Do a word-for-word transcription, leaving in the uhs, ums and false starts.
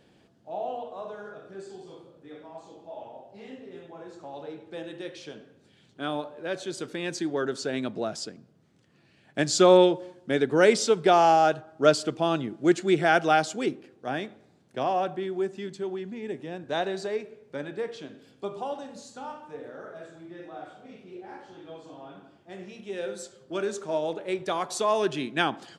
All other epistles of the Apostle Paul end in what is called a benediction. Now, that's just a fancy word of saying a blessing. And so, may the grace of God rest upon you, which we had last week, right? God be with you till we meet again. That is a benediction. But Paul didn't stop there, as we did last week. He actually goes on and he gives what is called a doxology. Now,